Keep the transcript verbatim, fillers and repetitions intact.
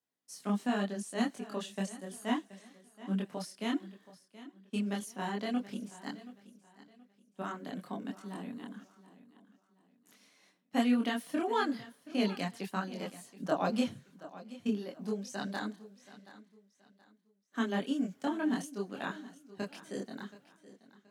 Från födelse till korsfästelse under påsken, himmelsfärden och pingsten, då anden kommer till lärjungarna. Perioden från heliga trefaldighets dag till domsöndagen handlar inte om de här stora högtiderna.